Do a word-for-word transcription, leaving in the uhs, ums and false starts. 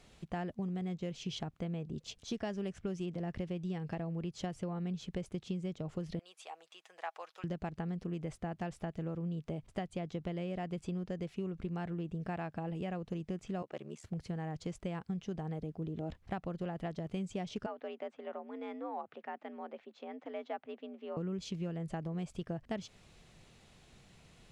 un manager și șapte medici. Și cazul exploziei de la Crevedia, în care au murit șase oameni și peste cincizeci au fost răniți, amintit în raportul Departamentului de Stat al Statelor Unite. Stația G P L era deținută de fiul primarului din Caracal, iar autoritățile au permis funcționarea acesteia în ciuda neregulilor. Raportul atrage atenția și că autoritățile române nu au aplicat în mod eficient legea privind violul și violența domestică, dar și